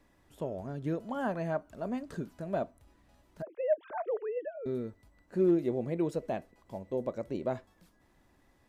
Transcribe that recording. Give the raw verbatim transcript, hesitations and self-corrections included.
สองอะเยอะมากนะครับแล้วแม่งถึกทั้งแบบเออคือเดี๋ยวผมให้ดูสแตทของตัวปกติป่ะ